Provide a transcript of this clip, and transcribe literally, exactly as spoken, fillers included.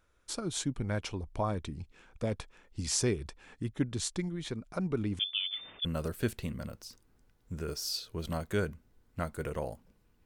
So supernatural a piety that, he said, he could distinguish an unbeliever. Another fifteen minutes. This was not good. Not good at all.